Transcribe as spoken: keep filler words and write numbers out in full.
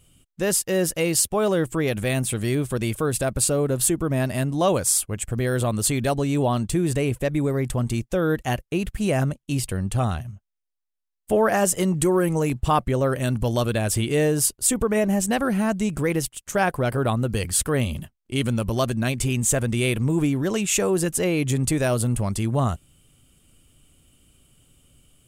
This is a spoiler-free advance review for the first episode of Superman and Lois, which premieres on the C W on Tuesday, February twenty-third at eight p.m. Eastern Time. For as enduringly popular and beloved as he is, Superman has never had the greatest track record on the big screen. Even the beloved nineteen seventy-eight movie really shows its age in two thousand twenty-one.